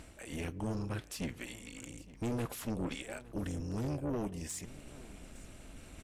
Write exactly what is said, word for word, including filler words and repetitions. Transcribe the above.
ya Gomba T V ninakufungulia ulimwengu wa ujinsi.